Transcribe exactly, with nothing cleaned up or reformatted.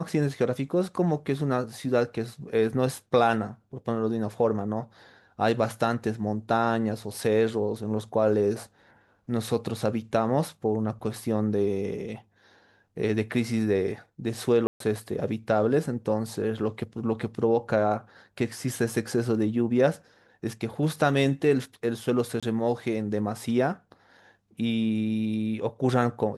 accidentes geográficos, como que es una ciudad que es, es- no es plana, por ponerlo de una forma, ¿no? Hay bastantes montañas o cerros en los cuales nosotros habitamos por una cuestión de, eh, de crisis de, de suelos este, habitables. Entonces, lo que, lo que provoca que exista ese exceso de lluvias es que justamente el, el suelo se remoje en demasía y ocurran co-